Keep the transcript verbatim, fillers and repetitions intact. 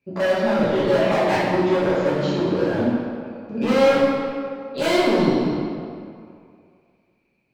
应该像我觉得还蛮不觉得分数的，因为因为你